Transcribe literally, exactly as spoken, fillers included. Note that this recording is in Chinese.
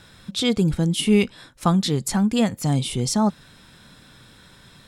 制定分区，防止枪店在学校